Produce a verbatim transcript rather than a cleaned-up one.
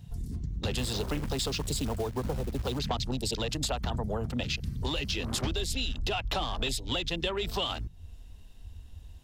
Legends is a free-to-play social casino. Void where prohibited. Play responsibly. Visit legends dot com for more information. Legends with a Z dot com is legendary fun.